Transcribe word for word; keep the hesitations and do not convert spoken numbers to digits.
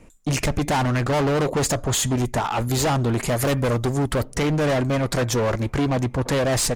Il capitano negò loro questa possibilità, avvisandoli che avrebbero dovuto attendere almeno tre giorni prima di poter essere